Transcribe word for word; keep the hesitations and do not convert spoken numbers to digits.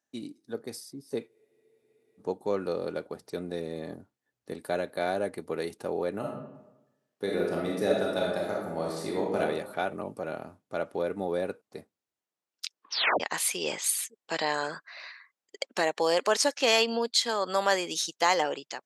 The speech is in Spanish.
Y lo que sí sé un poco lo- la cuestión de, del cara a cara, que por ahí está bueno, pero también te da tanta ventaja como decís vos para viajar, ¿no? Para, para poder moverte. Así es, para para poder por eso es que hay mucho nómade digital ahorita.